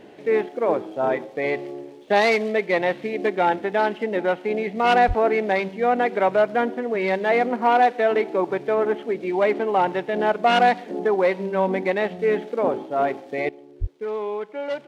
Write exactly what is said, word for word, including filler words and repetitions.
His cross-side bait. Sein McGuinness, he began to dance, he never seen his mother for he meant you and a grubber dancing we and iron horror till he go but to the sweetie wife and landed in her barra. The wedding no McGuinness, his cross-side bait.